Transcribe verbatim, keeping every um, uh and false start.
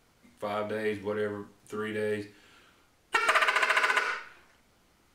five days, whatever, three days.